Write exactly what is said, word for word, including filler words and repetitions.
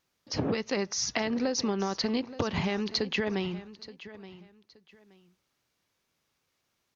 with its endless monotony put him to dreaming.